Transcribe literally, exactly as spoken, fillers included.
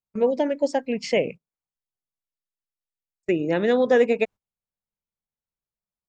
Me gustan mis cosas cliché. Sí, a mí no me gusta de que, que